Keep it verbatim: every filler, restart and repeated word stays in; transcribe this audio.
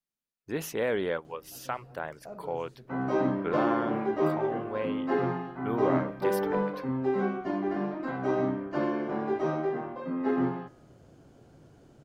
This area was sometimes called Glan-Conway Rural District.